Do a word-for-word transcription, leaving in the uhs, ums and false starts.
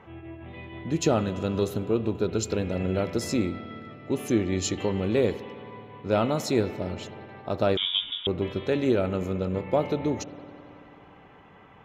Dyqanit vendosin produkte të shtrenjta në lartësi, ku syri shikon më lehtë, dhe anasje thashtë, ata i produktet e lira në vende më pak të dukshme.